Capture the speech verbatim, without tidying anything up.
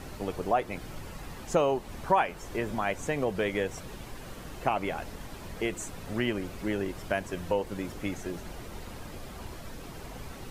the Liquid Lightning. So price is my single biggest caveat. It's really, really expensive, both of these pieces.